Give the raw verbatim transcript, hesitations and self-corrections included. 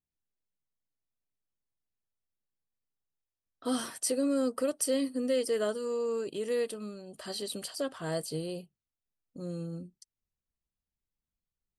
아, 지금은 그렇지. 근데 이제 나도 일을 좀 다시 좀 찾아봐야지. 음,